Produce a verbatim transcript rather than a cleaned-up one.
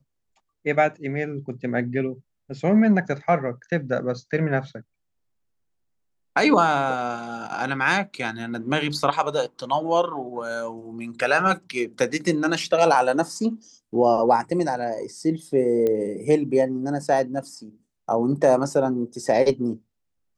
ابعت ايميل كنت مأجله. بس المهم انك تتحرك، تبدأ بس ترمي نفسك. ايوه، انا معاك. يعني انا دماغي بصراحه بدات تنور، و- ومن كلامك ابتديت ان انا اشتغل على نفسي، و- واعتمد على السيلف هيلب، يعني ان انا اساعد نفسي او انت مثلا تساعدني.